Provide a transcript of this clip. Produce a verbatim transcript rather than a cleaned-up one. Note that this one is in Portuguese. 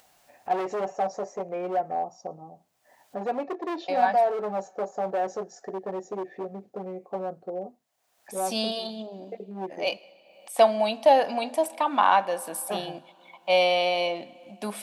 a legislação se assemelha à nossa ou não. Mas é muito triste ver a acho... uma situação dessa descrita nesse filme que tu me comentou. Eu Sim, é, são muita, muitas camadas, assim, uhum. é, do